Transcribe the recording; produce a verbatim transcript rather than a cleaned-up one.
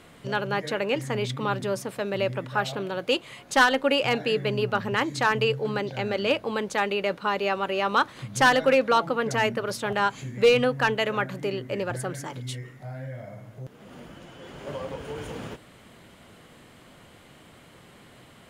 നടന്ന ചടങ്ങിൽ Saneesh Kumar Joseph M L A പ്രഭാഷണം നടത്തി. Chalakudy M P Benny Behanan, Chandy Oommen M L A, ഉമ്മൻചാണ്ടിയുടെ ഭാര്യ മറിയാമ്മ, ചാലക്കുടി ബ്ലോക്ക് പഞ്ചായത്ത് പ്രസിഡന്റ് വേണു കണ്ടരുമഠത്തിൽ എന്നിവർ സംസാരിച്ചു.